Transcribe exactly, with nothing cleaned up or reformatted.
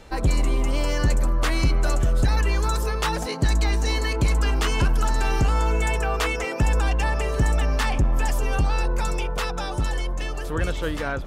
I get it in like a free throw. Shawty want some more, she just can't seem to keep it neat. I float along, ain't no meaning, made my diamonds lemonade. Flashing hard, call me Papa while it filled with. So we're gonna show you guys